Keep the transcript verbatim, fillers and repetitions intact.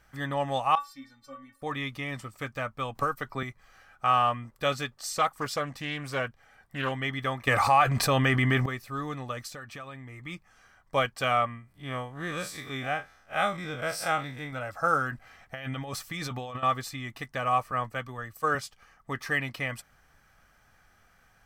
your normal off season. So I mean, forty-eight games would fit that bill perfectly. Um, does it suck for some teams that, you know, maybe don't get hot until maybe midway through and the legs start gelling? Maybe, but um, you know, realistically, that that would be the best sounding thing that I've heard and the most feasible. And obviously, you kick that off around February first with training camps.